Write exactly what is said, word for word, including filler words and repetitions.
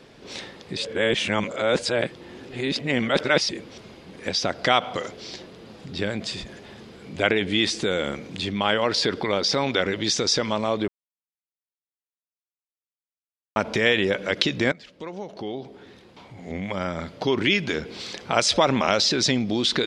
estejam essa essa capa diante da revista de maior circulação, da revista semanal de matéria aqui dentro, provocou uma corrida às farmácias em busca